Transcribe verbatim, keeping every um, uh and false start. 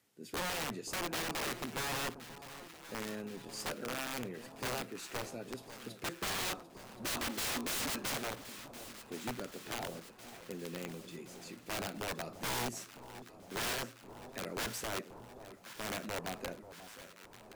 This really, just sitting down by the computer, and you're just sitting around, and you feel like you're stressing out. Just, just pick that up, because you've got the power in the name of Jesus. You can find out more about these live at our website. Find out more about that